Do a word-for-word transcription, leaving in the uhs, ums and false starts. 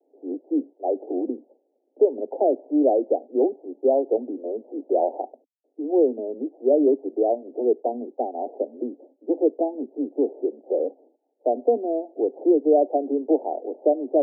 实际来处理。对我们的会计来讲，有指标总比没指标好，因为呢，你只要有指标，你就会帮你大脑省力，你就会帮你自己做选择。反正呢，我吃了这家餐厅不好，我删一下